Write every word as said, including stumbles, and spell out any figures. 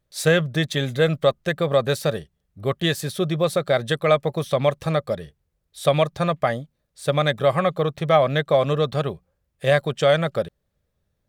Save ଦି children ପ୍ରତ୍ୟେକ ପ୍ରଦେଶରେ ଗୋଟିଏ ଶିଶୁ ଦିବସ କାର୍ଯ୍ୟକଳାପକୁ ସମର୍ଥନ କରେ । ସମର୍ଥନ ପାଇଁ ସେମାନେ ଗ୍ରହଣ କରୁଥିବା ଅନେକ ଅନୁରୋଧରୁ ଏହାକୁ ଚୟନ କରେ ।